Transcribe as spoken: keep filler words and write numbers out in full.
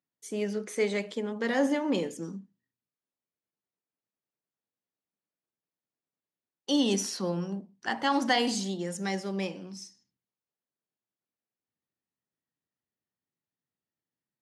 Preciso que seja aqui no Brasil mesmo. Isso, até uns dez dias, mais ou menos.